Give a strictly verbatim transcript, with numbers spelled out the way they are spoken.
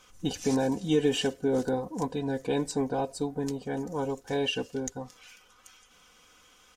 Ich bin ein irischer Bürger, und in Ergänzung dazu bin ich ein europäischer Bürger.